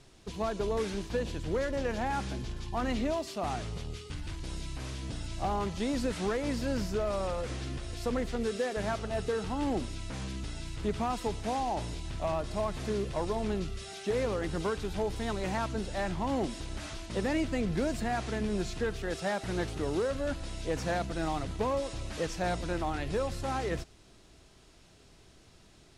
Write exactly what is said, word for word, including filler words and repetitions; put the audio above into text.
Applied to loaves and fishes. Where did it happen? On a hillside. Um, Jesus raises uh, somebody from the dead. It happened at their home. The Apostle Paul uh, talks to a Roman jailer and converts his whole family. It happens at home. If anything good's happening in the Scripture, it's happening next to a river, it's happening on a boat, it's happening on a hillside. It's